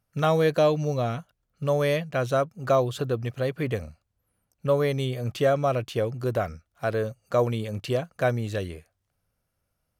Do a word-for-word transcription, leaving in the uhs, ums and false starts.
"नावेगाव मुङा नवे दाजाब गाव सोदोबनिफ्राय फैदों, नवेनि ओंथिया माराठीआव गोदान आरो गावनि ओंथिया गामि जायो।"